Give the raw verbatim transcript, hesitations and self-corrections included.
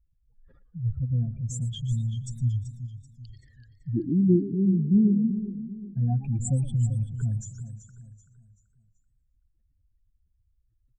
בחדר הקיסר שלנו הצפוני. ואילו ארגון היה הקיסר של המרכז.